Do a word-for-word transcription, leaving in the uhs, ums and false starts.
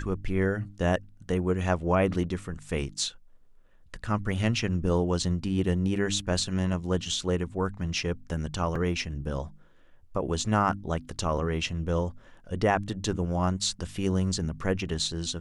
to appear that they would have widely different fates. The Comprehension Bill was indeed a neater specimen of legislative workmanship than the Toleration Bill, but was not, like the Toleration Bill, adapted to the wants, the feelings, and the prejudices of